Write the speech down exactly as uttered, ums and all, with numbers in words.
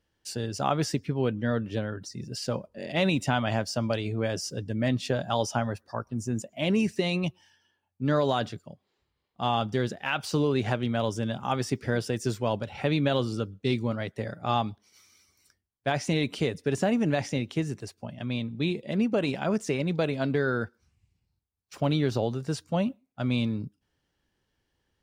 is obviously people with neurodegenerative diseases. So anytime I have somebody who has a dementia, Alzheimer's, Parkinson's, anything neurological, uh, there's absolutely heavy metals in it. Obviously parasites as well, but heavy metals is a big one right there. Um, vaccinated kids, but it's not even vaccinated kids at this point. I mean, we, anybody, I would say anybody under twenty years old at this point. I mean,